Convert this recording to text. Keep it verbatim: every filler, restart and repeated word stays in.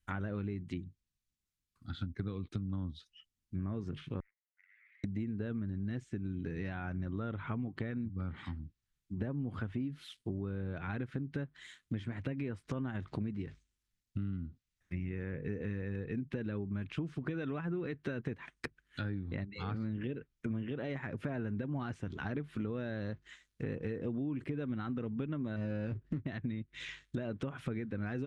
علاء ولي الدين. عشان كده قلت الناظر. الناظر آه. الدين ده من الناس اللي يعني الله يرحمه كان الله يرحمه. دمه خفيف، وعارف انت مش محتاج يصطنع الكوميديا. امم يعني آه، آه، انت لو ما تشوفه كده لوحده انت تضحك، ايوه يعني عسل. من غير من غير اي حاجه. فعلا دمه عسل، عارف اللي هو آه، آه، قبول كده من عند ربنا ما يعني لا تحفه جدا. انا عايز